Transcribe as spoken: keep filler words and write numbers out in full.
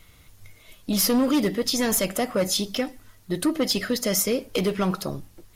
Il se nourrit de petits insectes aquatiques, de tout petits crustacés et de plancton.